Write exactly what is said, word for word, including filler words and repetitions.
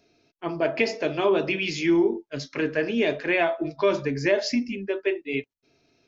Amb aquesta nova divisió es pretenia crear un cos d'exèrcit independent.